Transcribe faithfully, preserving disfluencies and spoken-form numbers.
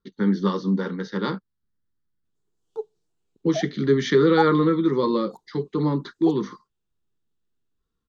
gitmemiz lazım der mesela. O şekilde bir şeyler ayarlanabilir valla. Çok da mantıklı olur.